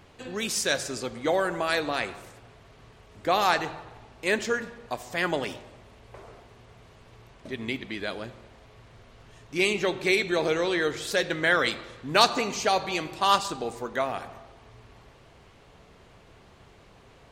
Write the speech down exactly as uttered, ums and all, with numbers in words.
recesses of your and my life, God entered a family. Didn't need to be that way. The angel Gabriel had earlier said to Mary, nothing shall be impossible for God.